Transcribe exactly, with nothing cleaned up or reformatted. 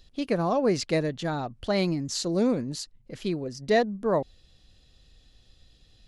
He could always get a job playing in saloons if he was dead broke.